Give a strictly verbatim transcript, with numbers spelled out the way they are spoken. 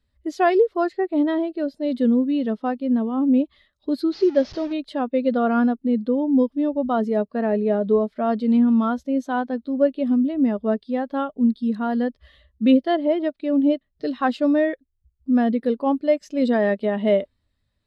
Israeli फ़ौज का कहना है कि उसने जनूबी रफ़ा के नवाह में खुसूसी दस्तों के एक छापे के दौरान अपने दो मुखबियों को बाजियाब करा लिया। दो अफराद जिन्हें हमास ने सात अक्टूबर के हमले में अगवा किया था, उनकी हालत बेहतर है, जबकि उन्हें तिल हशोमर मेडिकल कॉम्प्लेक्स ले जाया गया है।